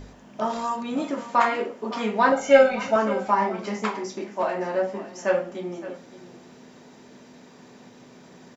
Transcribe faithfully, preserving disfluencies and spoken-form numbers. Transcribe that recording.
Uh, we need to find, okay, once here reach one oh five, we just need to speak for another seventeen minutes.